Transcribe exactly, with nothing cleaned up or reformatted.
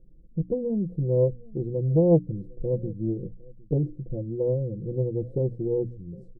What they wanted to know was an American's point of view, based upon law and intimate associations.